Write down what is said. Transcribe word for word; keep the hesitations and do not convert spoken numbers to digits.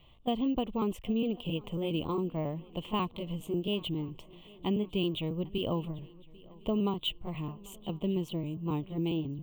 Let him but once communicate to Lady Ongar the fact of his engagement, and the danger would be over, though much, perhaps, of the misery might remain.